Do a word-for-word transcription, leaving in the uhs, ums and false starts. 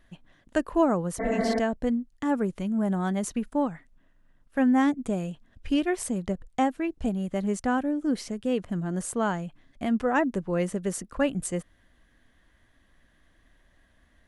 The quarrel was patched up and everything went on as before. From that day, Peter saved up every penny that his daughter Lucia gave him on the sly and bribed the boys of his acquaintances